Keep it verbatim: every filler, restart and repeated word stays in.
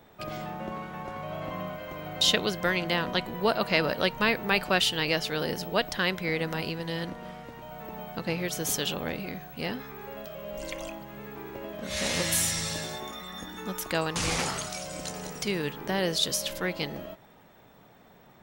Shit was burning down. Like, what? Okay, but, like, my, my question, I guess, really is, what time period am I even in? Okay, here's the sigil right here. Yeah? Okay, let's... Let's go in here. Dude, that is just freaking...